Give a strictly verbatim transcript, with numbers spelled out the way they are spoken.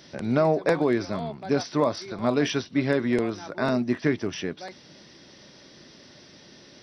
No egoism, distrust, malicious behaviors, and dictatorships.